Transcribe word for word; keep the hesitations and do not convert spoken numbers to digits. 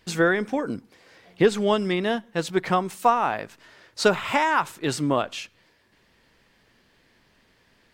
It's very important. His one mina has become five. So half as much.